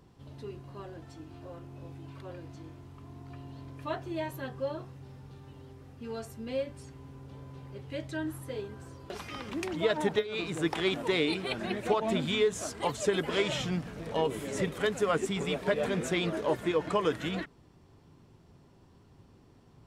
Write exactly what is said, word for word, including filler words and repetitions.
to ecology or of ecology. Forty years ago, he was made a patron saint. Yeah, today is a great day. forty years of celebration of Saint Francis of Assisi, patron saint of the ecology.